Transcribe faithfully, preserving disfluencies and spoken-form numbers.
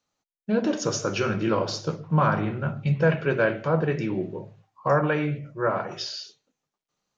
Nella terza stagione di "Lost", Marin interpreta il padre di Hugo, Hurley Rice.